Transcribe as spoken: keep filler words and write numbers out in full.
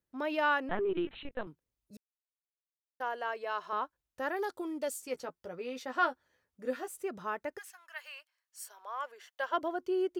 मया न निरीक्षितं यत् शालायाः तरणकुण्डस्य च प्रवेशः गृहस्य भाटकसङ्ग्रहे समाविष्टः भवति इति।